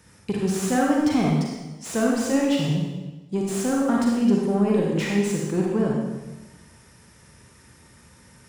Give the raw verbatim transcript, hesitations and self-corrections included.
It was so intent, so searching, yet so utterly devoid of a trace of goodwill.